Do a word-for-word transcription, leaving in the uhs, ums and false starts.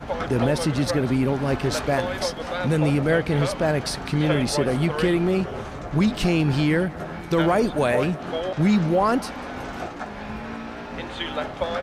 The message is going to be you don't like Hispanics. And then the American Hispanics community said, are you kidding me? We came here the right way. We want